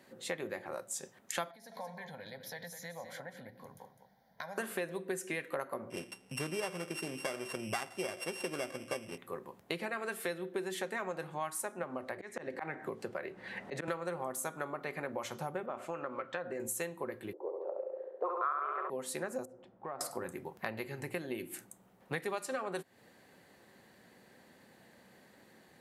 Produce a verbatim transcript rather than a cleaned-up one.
সেটিও দেখা যাচ্ছে। সবকিছু কমপ্লিট হলে লেফট সাইডে সেভ অপশনে ক্লিক করব। আমাদের ফেসবুক পেজ ক্রিয়েট করা কমপ্লিট, যদিও এখনো কিছু ইনফরমেশন বাকি আছে সেগুলো এখন কমপ্লিট করব। এখানে আমাদের ফেসবুক পেজের সাথে আমাদের হোয়াটসঅ্যাপ নাম্বারটাকে চাইলে কানেক্ট করতে পারি। এজন্য আমাদের হোয়াটসঅ্যাপ নাম্বারটা এখানে বসাতে হবে বা ফোন নাম্বারটা দেন সেন্ড করে ক্লিক করতে হবে। তো আমি এটা করছি না, জাস্ট ক্রস করে দিব এন্ড এখান থেকে লিভ। দেখতে পাচ্ছেন আমাদের